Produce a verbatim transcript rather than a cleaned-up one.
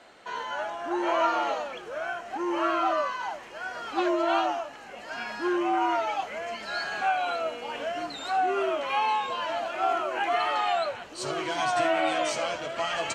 So the guys digging inside the final